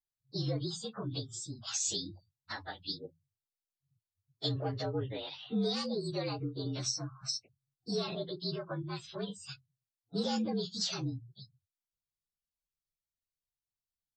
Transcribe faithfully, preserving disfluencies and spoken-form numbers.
y lo dice convencida, sí, ha partido. En cuanto a volver, me ha leído la duda en los ojos y ha repetido con más fuerza, mirándome fijamente.